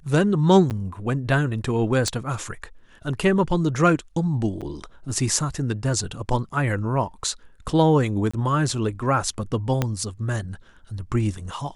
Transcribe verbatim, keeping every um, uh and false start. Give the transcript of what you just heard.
Then Mung went down into a waste of Afric, and came upon the drought Umbul as he sat in the desert upon iron rocks, clawing with miserly grasp at the bones of men, and breathing hot.